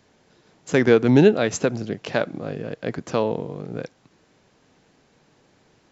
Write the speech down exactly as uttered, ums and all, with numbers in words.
It's like the, the minute I stepped into the cab, I, I, I could tell that